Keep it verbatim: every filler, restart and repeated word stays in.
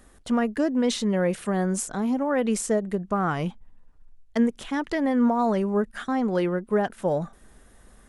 To my good missionary friends I had already said goodbye, and the captain and Molly were kindly regretful.